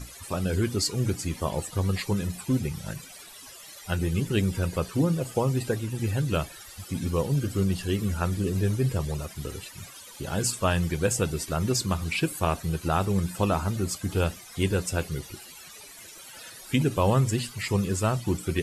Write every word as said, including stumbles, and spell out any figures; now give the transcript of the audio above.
auf ein erhöhtes Ungezieferaufkommen schon im Frühling ein. An den niedrigen Temperaturen erfreuen sich dagegen die Händler, die über ungewöhnlich regen Handel in den Wintermonaten berichten. Die eisfreien Gewässer des Landes machen Schifffahrten mit Ladungen voller Handelsgüter jederzeit möglich. Viele Bauern sichten schon ihr Saatgut für die